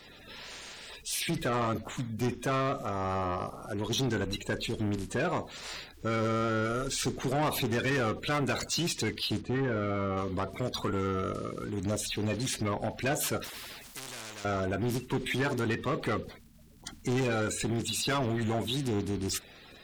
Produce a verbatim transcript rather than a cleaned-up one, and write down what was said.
suite à un coup d'État à, à l'origine de la dictature militaire. Euh, ce courant a fédéré euh, plein d'artistes qui étaient euh, bah, contre le, le nationalisme en place et la, la musique populaire de l'époque. Et euh, ces musiciens ont eu l'envie de, de, de